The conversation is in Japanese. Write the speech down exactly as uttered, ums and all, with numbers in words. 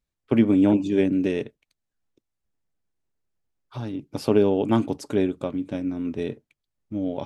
取り分よんじゅうえんで、はい。それを何個作れるかみたいなんで、もう